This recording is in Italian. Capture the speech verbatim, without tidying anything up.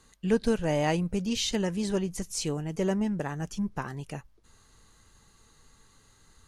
L'otorrea impedisce la visualizzazione della membrana timpanica.